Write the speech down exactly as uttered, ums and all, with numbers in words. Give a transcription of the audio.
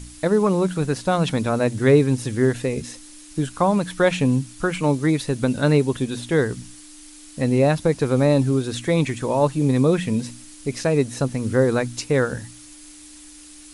Everyone looked with astonishment on that grave and severe face, whose calm expression personal griefs had been unable to disturb, and the aspect of a man who was a stranger to all human emotions excited something very like terror.